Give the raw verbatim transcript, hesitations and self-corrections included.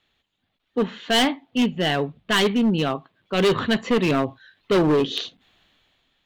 Bwffe, iddew, daufiniog, goruwchnaturiol, dywyll.